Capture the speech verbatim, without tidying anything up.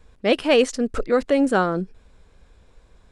Make haste and put your things on.